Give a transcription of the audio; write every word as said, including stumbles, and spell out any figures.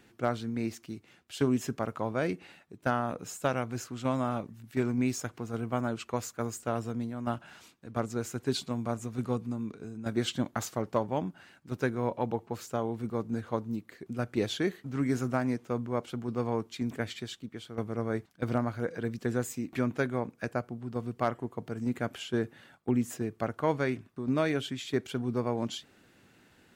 plaży miejskiej przy ulicy Parkowej. Ta stara, wysłużona, w wielu miejscach pozarywana już kostka została zamieniona bardzo estetyczną, bardzo wygodną nawierzchnią asfaltową. Do tego obok powstał wygodny chodnik dla pieszych. Drugie zadanie to była przebudowa odcinka ścieżki pieszo-rowerowej w ramach rewitalizacji piątego etapu budowy Parku Kopernika przy ulicy Parkowej. No i oczywiście przebudowa łącznie